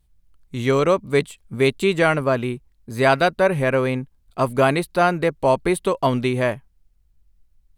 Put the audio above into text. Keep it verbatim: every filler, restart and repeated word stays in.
Europe ਵਿੱਚ ਵੇਚੀ ਜਾਣ ਵਾਲੀ ਜ਼ਿਆਦਾਤਰ ਹੈਰੋਇਨ ਅਫ਼ਗ਼ਾਨਿਸਤਾਨ ਦੇ ਪੌਪੀਜ਼ ਤੋਂ ਆਉਂਦੀ ਹੈ।